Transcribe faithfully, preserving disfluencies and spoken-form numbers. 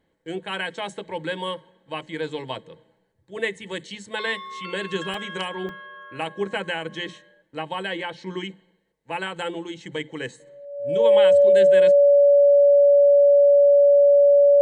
în care această problemă va fi rezolvată. Puneți-vă cizmele și mergeți la Vidraru, la Curtea de Argeș, la Valea Iașului, Valea Danului și Băiculest. Nu vă mai ascundeți de răspuns.